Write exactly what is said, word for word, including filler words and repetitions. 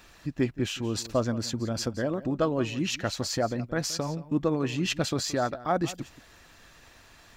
de ter pessoas fazendo a segurança dela, toda a logística associada à impressão, toda a logística associada à distribuição.